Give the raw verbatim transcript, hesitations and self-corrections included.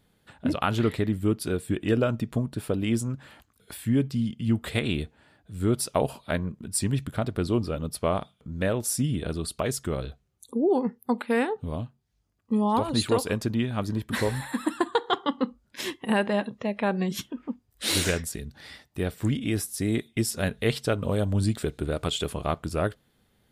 Also Angelo Kelly wird äh, für Irland die Punkte verlesen. Für die U K wird es auch eine ziemlich bekannte Person sein, und zwar Mel C, also Spice Girl. Oh, okay. Ja. Ja, doch nicht Ross doch. Anthony, haben sie nicht bekommen? Ja, der, der kann nicht. Wir werden sehen. Der Free E S C ist ein echter neuer Musikwettbewerb, hat Stefan Raab gesagt.